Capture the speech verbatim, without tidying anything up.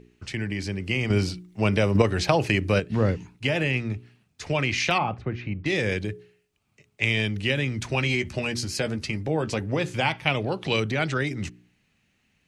opportunities in a game is when Devin Booker's healthy, but right. getting twenty shots, which he did, and getting twenty-eight points and seventeen boards, like with that kind of workload, DeAndre Ayton's